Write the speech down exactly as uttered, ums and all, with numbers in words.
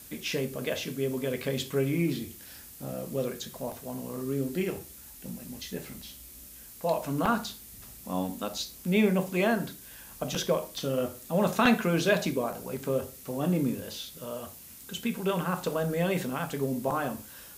its shape, I guess you'll be able to get a case pretty easy. Uh, whether it's a cloth one or a real deal, don't make much difference. Apart from that, well, that's near enough the end. I've just got, uh, I want to thank Rossetti, by the way, for, for lending me this, because uh, people don't have to lend me anything. I have to go and buy them.